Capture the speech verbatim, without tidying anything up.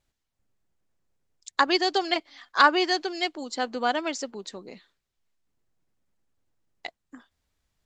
अभी तो तुमने अभी तो तुमने पूछा, अब दोबारा मेरे से पूछोगे।